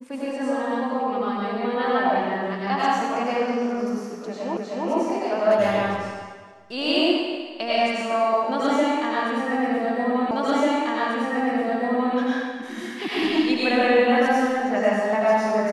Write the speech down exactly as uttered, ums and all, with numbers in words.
Fui de semana con mi mamá y mi hermana a bailar en la casa, queríamos escuchar música y todos bailamos. Y esto, no sé, a veces me dio el mono, no sé, a veces me dio el mono. Y pero